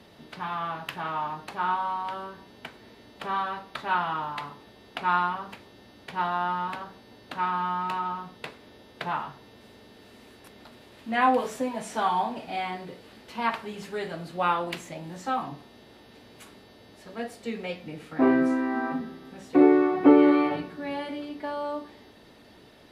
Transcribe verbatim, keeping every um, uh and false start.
ta ta ta ta ta ta ta ta ta. Now we'll sing a song and tap these rhythms while we sing the song. So let's do Make New Friends. Let's do Make Ready Go.